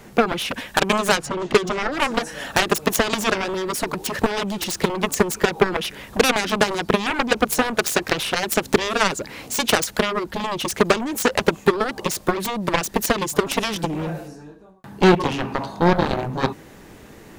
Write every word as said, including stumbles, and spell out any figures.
помощи организации непредельного уровня, а это специализированная и высокотехнологическая медицинская помощь, время ожидания приема для пациентов сокращается в три раза. Сейчас в Краевой клинической больнице этот пилот используют два специалиста учреждения. Эти же подходы